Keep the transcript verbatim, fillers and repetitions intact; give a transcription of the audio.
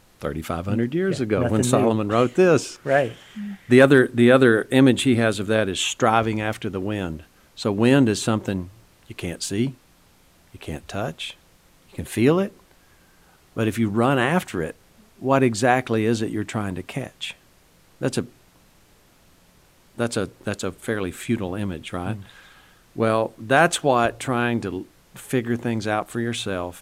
thirty-five hundred years yeah, ago when Solomon new. wrote this. Right. The other, the other image he has of that is striving after the wind. So wind is something you can't see, you can't touch, you can feel it. But if you run after it, what exactly is it you're trying to catch? That's a that's a that's a fairly futile image, right? Mm. Well, that's what trying to figure things out for yourself